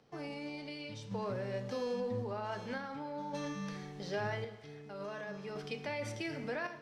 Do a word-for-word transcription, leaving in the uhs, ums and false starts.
Мы лишь поэту одному жаль воробьев китайских брат.